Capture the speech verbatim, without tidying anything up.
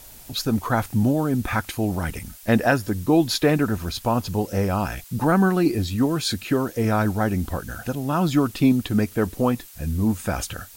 helps them craft more impactful writing. And as the gold standard of responsible A I, Grammarly is your secure A I writing partner that allows your team to make their point and move faster.